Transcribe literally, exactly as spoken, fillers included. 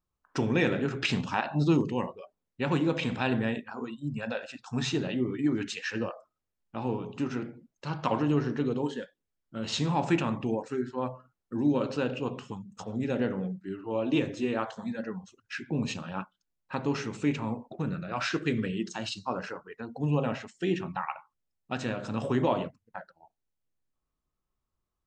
种类了，就是品牌，那都有多少个？然后一个品牌里面，还有一年的同系的又有又有几十个，然后就是它导致就是这个东西，呃，型号非常多，所以说如果在做统统一的这种，比如说链接呀，统一的这种是共享呀，它都是非常困难的，要适配每一台型号的设备，但工作量是非常大的，而且可能回报也不太高。